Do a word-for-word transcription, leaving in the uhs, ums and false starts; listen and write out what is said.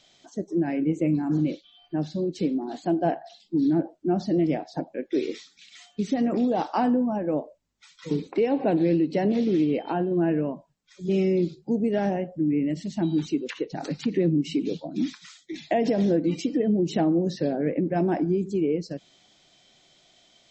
၁၇နာရီ၄၅မိနစ်နောက်ဆုံးအချိန်မှာစမ်းသပ်နောက်နောက်၁၂ယောက်ဆက်ပြီးတွေ့တယ်ဒီ၁၂ဦးကအားလုံးကတော့ဟိုတယောက်ကလွဲလို့ကျန်တဲ့လူတွေအားလုံးကတော့အရင်ကူပြီးသားလူတွေနဲ့ဆက်ဆံမှုရှိလို့ဖြစ်တာပဲထိတွေ့မှုရှိလို့ပေါ့နော်အဲကြောင့်မလို့ဒီထိတွေ့မှုရှောင်မှုဆိုတာတော့အင်ပရာမအရေးကြီးတယ်ဆို